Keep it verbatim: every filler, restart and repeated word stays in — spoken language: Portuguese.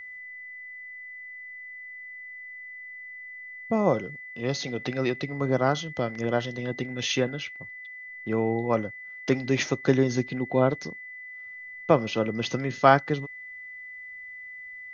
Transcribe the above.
Pá, olha, é assim, eu tenho ali, eu tenho uma garagem, pá, a minha garagem ainda tem umas cenas, pá. Eu, olha, tenho dois facalhões aqui no quarto, pá, mas olha, mas também facas,